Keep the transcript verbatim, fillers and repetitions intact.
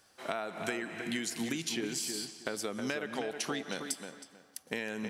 Uh, they used leeches as a medical treatment. And